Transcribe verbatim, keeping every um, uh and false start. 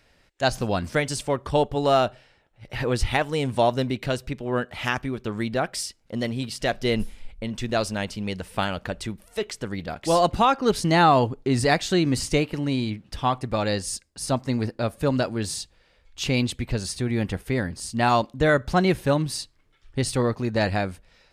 That's the one. Francis Ford Coppola was heavily involved in because people weren't happy with the Redux, and then he stepped in in two thousand nineteen, made the final cut to fix the Redux. Well, Apocalypse Now is actually mistakenly talked about as something with a film that was changed because of studio interference. Now, there are plenty of films historically that have